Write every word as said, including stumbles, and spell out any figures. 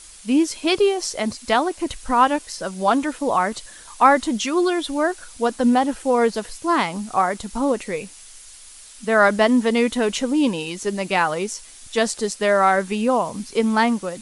These hideous and delicate products of wonderful art are to jewelers' work what the metaphors of slang are to poetry. There are Benvenuto Cellinis in the galleys, just as there are Villons in language.